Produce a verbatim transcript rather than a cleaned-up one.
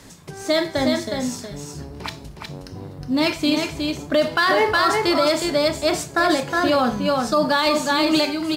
Sentences. Sentences. Next is, Next is preparen ustedes esta lección. So guys, so guys yung